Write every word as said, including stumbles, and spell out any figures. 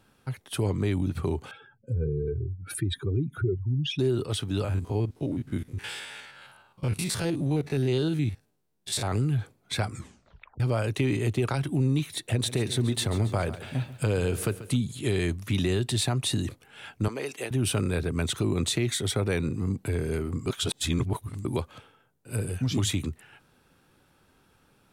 tog ham med ud på øh, fiskeri, kørte hundeslæde og så videre, og han prøvede at bo i bygden. Og de tre uger, der lavede vi sangene sammen. Det, var, det, det er ret unikt, hans Dahls og mit samarbejde, øh, fordi øh, vi lavede det samtidig. Normalt er det jo sådan, at man skriver en tekst, og så er der en øh, øh, musikken.